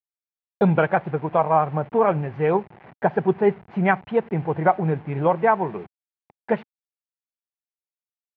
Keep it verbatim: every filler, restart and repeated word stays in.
îmbrăcați-vă cu toată armătura lui Dumnezeu, ca să puteți ținea piept împotriva uneltirilor diavolului.